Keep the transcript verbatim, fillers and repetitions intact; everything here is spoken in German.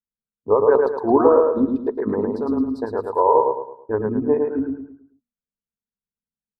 Norbert Kohler lebte gemeinsam mit seiner Frau Hermine in